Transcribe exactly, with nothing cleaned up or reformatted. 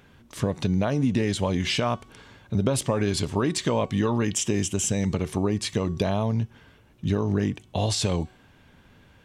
for up to ninety days while you shop. And the best part is if rates go up, your rate stays the same. But if rates go down, your rate also